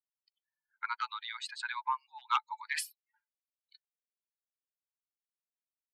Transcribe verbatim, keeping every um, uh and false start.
あなたの利用した車両番号がここです。